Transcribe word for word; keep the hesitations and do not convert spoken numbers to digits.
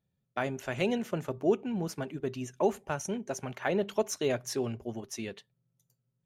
Beim Verhängen von Verboten muss man überdies aufpassen, dass man keine Trotzreaktionen provoziert.